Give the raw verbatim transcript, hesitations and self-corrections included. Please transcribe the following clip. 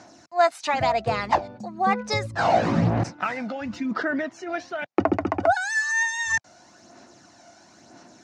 Let's try that again. What does... I am going to commit suicide.